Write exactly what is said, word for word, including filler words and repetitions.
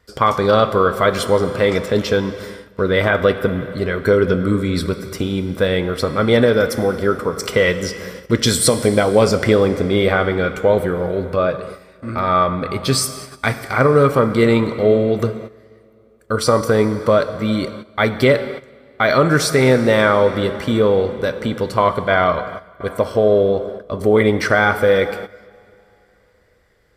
popping up, or if I just wasn't paying attention, where they had like the, you know, go to the movies with the team thing or something. I mean, I know that's more geared towards kids, which is something that was appealing to me having a twelve year old, but um, it just, I, I don't know if I'm getting old or something, but the, I get, I understand now the appeal that people talk about with the whole avoiding traffic,